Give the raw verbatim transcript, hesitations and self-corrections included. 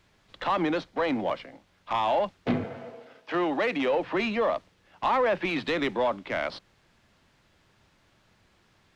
Communist brainwashing. How? Through Radio Free Europe. R F E's daily broadcast